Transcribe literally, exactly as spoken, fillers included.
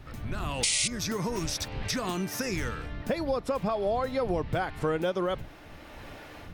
Now, here's your host, John Thayer. Hey, what's up? How are you? We're back for another episode.